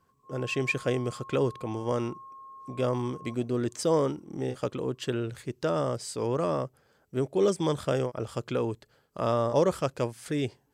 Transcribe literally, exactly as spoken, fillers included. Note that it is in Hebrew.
אנשים שחיים מחקלאות, כמובן גם בגידול צאן, מחקלאות של חיטה, סעורה, והם כל הזמן חיו על חקלאות. האורח הכפרי